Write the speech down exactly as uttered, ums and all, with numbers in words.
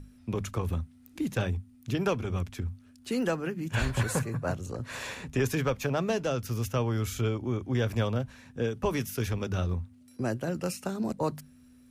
Boczkowa. Witaj. Dzień dobry, babciu. Dzień dobry, witam wszystkich bardzo. Ty jesteś, babcia, na medal, co zostało już u- ujawnione. E, powiedz coś o medalu. Medal dostałam od